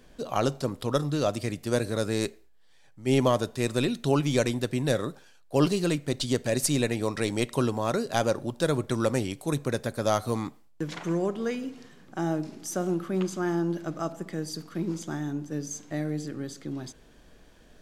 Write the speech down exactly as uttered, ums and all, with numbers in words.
அழுத்தம் தொடர்ந்து அதிகரித்து வருகிறது. மே மாத தேர்தலில் தோல்வியடைந்த பின்னர் கொள்கைகளை பற்றிய பரிசீலனை ஒன்றை மேற்கொள்ளுமாறு அவர் உத்தரவிட்டுள்ளமை குறிப்பிடத்தக்கதாகும். Broadly, uh, southern Queensland, up the coast of Queensland, there's areas at risk in West.